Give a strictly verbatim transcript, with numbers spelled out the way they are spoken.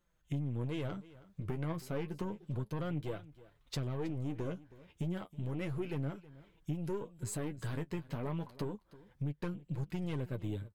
ᱤᱧ ᱢᱚᱱᱮᱭᱟ ᱵᱮᱱᱟᱣ ᱥᱟᱭᱤᱴ ᱫᱚ ᱵᱚᱛᱚᱨᱟᱱ ᱜᱮᱭᱟ᱾ ᱪᱟᱞᱟᱣᱮᱱ ᱧᱤᱫᱟᱹ ᱤᱧᱟᱹᱜ ᱢᱚᱱᱮ ᱦᱩᱭ ᱞᱮᱱᱟ ᱤᱧ ᱫᱚ ᱥᱟᱭᱤᱴ ᱫᱷᱟᱨᱮᱛᱮ ᱛᱟᱲᱟᱢ ᱚᱠᱛᱚ ᱢᱤᱫᱴᱟᱝ ᱵᱷᱩᱛᱤᱧ ᱧᱮᱞ ᱟᱠᱟᱫᱮᱭᱟ᱾